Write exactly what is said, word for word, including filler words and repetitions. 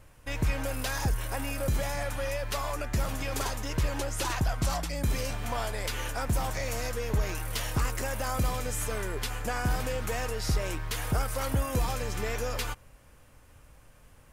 Nicki Minaj, I need a bad red bone to come get my dick in massage. I'm talking big money, I'm talking heavyweight. I cut down on the serve, now I'm in better shape. I'm from New Orleans, nigga.